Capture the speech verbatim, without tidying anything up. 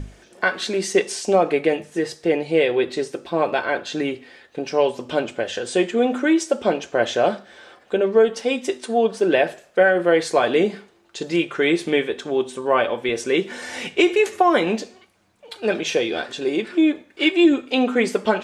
actually sits snug against this pin here, which is the part that actually controls the punch pressure. So to increase the punch pressure, I'm going to rotate it towards the left very, very slightly. To decrease, move it towards the right, obviously. If you find, let me show you actually, if you if you increase the punch